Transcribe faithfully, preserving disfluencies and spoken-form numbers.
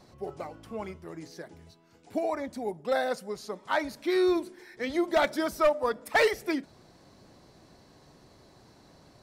for about twenty, thirty seconds. Pour it into a glass with some ice cubes, and you got yourself a tasty